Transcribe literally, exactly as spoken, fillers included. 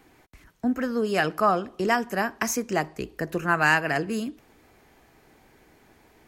Un produïa alcohol i l'altre àcid làctic, que tornava agre el vi